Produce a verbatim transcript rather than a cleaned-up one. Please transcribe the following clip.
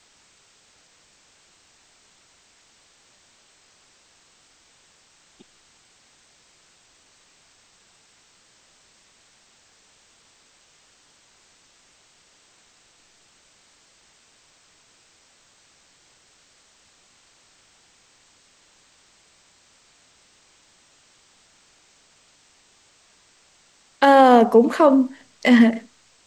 Ờ, cũng không